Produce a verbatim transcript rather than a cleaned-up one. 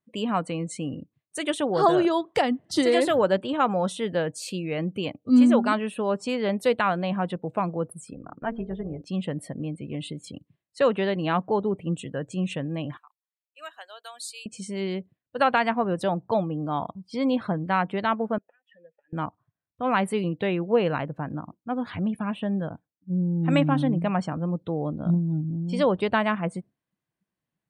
低号这件事情，这就是我的好有感觉，这就是我的低号模式的起源点、嗯、其实我刚刚就说其实人最大的内耗就不放过自己嘛，那其实就是你的精神层面这件事情，所以我觉得你要过度停止的精神内耗，因为很多东西其实不知道大家会不会有这种共鸣哦，其实你很大绝大部分八成的烦恼都来自于你对于未来的烦恼，那都还没发生的，嗯，还没发生你干嘛想这么多呢、嗯、其实我觉得大家还是